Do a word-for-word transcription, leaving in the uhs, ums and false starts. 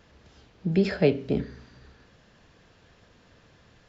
би хэппи